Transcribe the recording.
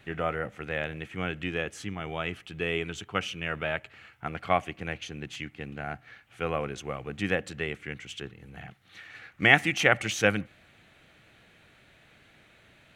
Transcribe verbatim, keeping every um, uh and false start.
your daughter up for that. And if you want to do that, see my wife today. And there's a questionnaire back on the Coffee Connection that you can uh, fill out as well. But do that today if you're interested in that. Matthew chapter seven.